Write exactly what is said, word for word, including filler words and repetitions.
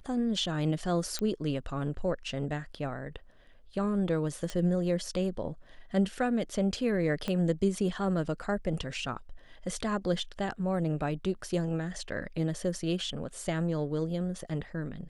Sunshine fell sweetly upon porch and backyard. Yonder was the familiar stable, and from its interior came the busy hum of a carpenter shop, established that morning by Duke's young master in association with Samuel Williams and Herman.